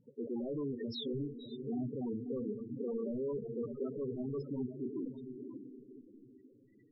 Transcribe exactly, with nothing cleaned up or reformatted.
titular de Educación en un Promontorio, elaborado por cuatro grandes municipios.